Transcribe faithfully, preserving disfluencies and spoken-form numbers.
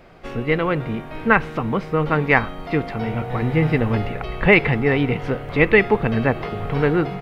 时间的问题，那什么时候上架就成了一个关键性的问题了。可以肯定的一点是，绝对不可能在普通的日子